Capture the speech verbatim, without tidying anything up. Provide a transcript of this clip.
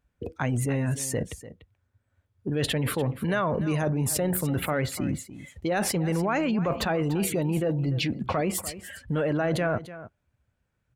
Isaiah said. Verse twenty-four, now they had been sent from the Pharisees. They asked him, then why are you baptizing if you are neither the Jew, Christ, nor Elijah,